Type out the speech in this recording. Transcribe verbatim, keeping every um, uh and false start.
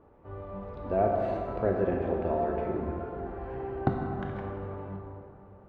That's presidential dollar too.